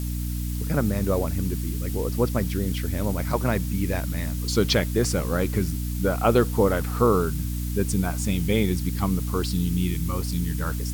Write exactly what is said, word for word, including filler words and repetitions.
what kind of man do I want him to be? Like, what's, what's my dreams for him? I'm like, how can I be that man? So check this out, right? Because the other quote I've heard that's in that same vein is become the person you needed most in your darkest